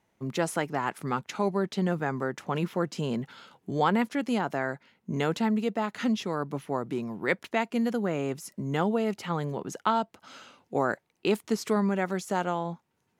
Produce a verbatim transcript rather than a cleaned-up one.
Just like that, from October to November twenty fourteen, one after the other, no time to get back on shore before being ripped back into the waves, no way of telling what was up or if the storm would ever settle.